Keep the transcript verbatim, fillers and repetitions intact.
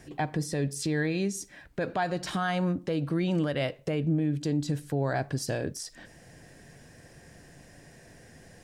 episode series. But by the time they greenlit it, they'd moved into four episodes.